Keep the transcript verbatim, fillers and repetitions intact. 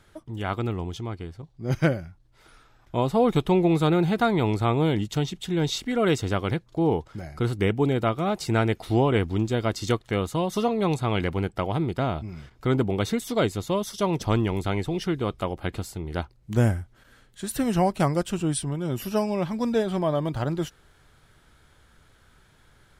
야근을 너무 심하게 해서? 네. 어, 서울교통공사는 해당 영상을 이천십칠 년 십일월에 제작을 했고 네. 그래서 내보내다가 지난해 구월에 문제가 지적되어서 수정 영상을 내보냈다고 합니다. 음. 그런데 뭔가 실수가 있어서 수정 전 영상이 송출되었다고 밝혔습니다. 네. 시스템이 정확히 안 갖춰져 있으면은 수정을 한 군데에서만 하면 다른 데 수...